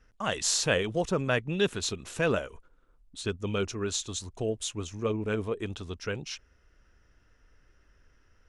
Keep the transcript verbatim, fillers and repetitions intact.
"I say, what a magnificent fellow," said the motorist as the corpse was rolled over into the trench.